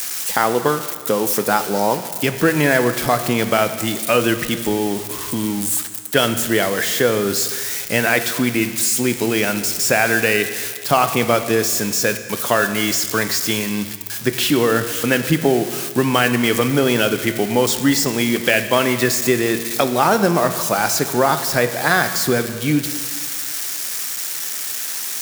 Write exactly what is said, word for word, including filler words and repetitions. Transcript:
caliber go for that long? Yeah, Brittany and I were talking about the other people who've done three-hour shows, and I tweeted sleepily on Saturday talking about this and said McCartney, Springsteen, The Cure, and then people reminded me of a million other people. Most recently, Bad Bunny just did it. A lot of them are classic rock type acts who have huge